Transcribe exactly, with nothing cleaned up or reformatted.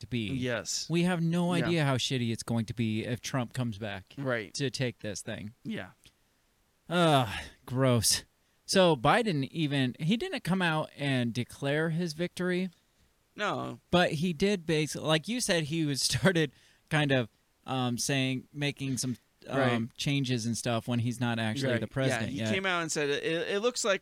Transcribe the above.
to be. Yes. We have no idea yeah. how shitty it's going to be if Trump comes back right. to take this thing. Yeah. Ugh, gross. So Biden even, he didn't come out and declare his victory. No. But he did basically, like you said, he was started kind of um, saying, making some um, right. changes and stuff when he's not actually right. the president yeah, he yet. He came out and said, it, it looks like